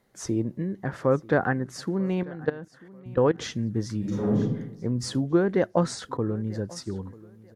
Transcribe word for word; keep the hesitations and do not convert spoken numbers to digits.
Jahrzehnten erfolgte eine zunehmende Deutschenbesiedlung im Zuge der Ostkolonisation.